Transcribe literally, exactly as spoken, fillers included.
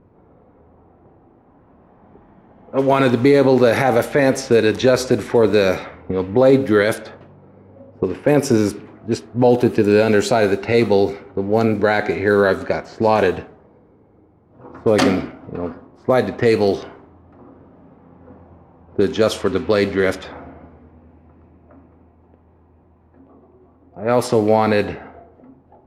I wanted to be able to have a fence that adjusted for the, you know, blade drift. So the fence is just bolted to the underside of the table. The one bracket here I've got slotted so I can, you know, slide the table to adjust for the blade drift. I also wanted